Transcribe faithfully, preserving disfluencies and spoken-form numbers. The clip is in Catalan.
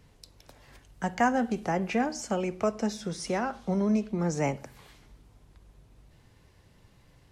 A cada habitatge se li pot associar un únic maset.